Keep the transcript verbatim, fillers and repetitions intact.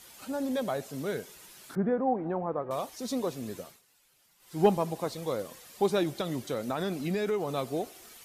하나님의 말씀을 그대로 인용하다가 쓰신 것입니다. 두 번 반복하신 거예요. 호세아 육 장 육 절 나는 인애를 원하고